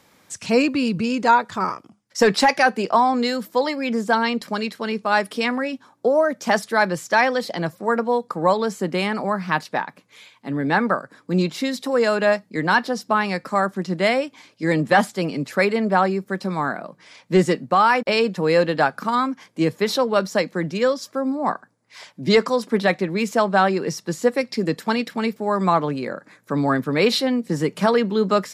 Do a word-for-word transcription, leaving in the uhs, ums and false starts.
It's K B B dot com. So check out the all-new, fully redesigned twenty twenty-five Camry or test drive a stylish and affordable Corolla sedan or hatchback. And remember, when you choose Toyota, you're not just buying a car for today, you're investing in trade-in value for tomorrow. Visit buy a toyota dot com, the official website for deals, for more. Vehicles' projected resale value is specific to the twenty twenty-four model year. For more information, visit Kelley Blue Book's